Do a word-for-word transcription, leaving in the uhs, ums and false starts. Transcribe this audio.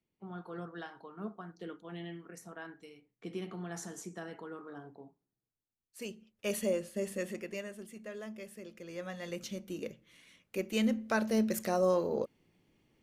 como el color blanco, ¿no? Cuando te lo ponen en un restaurante, que tiene como la salsita de color blanco. Sí, ese es, ese es el que tiene salsita blanca, es el que le llaman la leche de tigre, que tiene parte de pescado